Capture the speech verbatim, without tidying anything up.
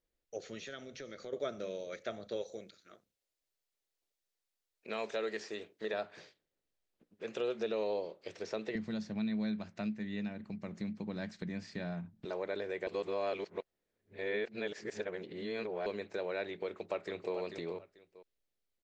o funciona mucho mejor cuando estamos todos juntos, ¿no? No, claro que sí. Mira, dentro de lo estresante que fue la semana, igual bastante bien haber compartido un poco las experiencias laborales de cada toda luz eh, en el que será mi ambiente laboral y poder compartir un poco contigo.